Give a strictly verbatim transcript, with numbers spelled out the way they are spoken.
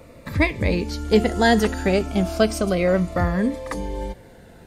Crit rate. If it lands a crit, inflicts a layer of burn.